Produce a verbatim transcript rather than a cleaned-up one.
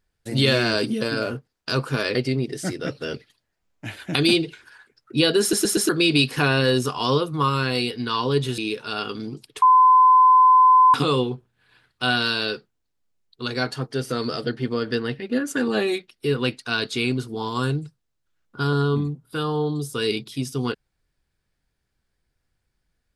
Yeah, And yeah. Okay, I do need to see that then. I you mean, yeah, this is this is for me because all of my knowledge is um oh uh like I've talked to some other people I've been like, I guess I like it like uh James Wan um films. Like he's the one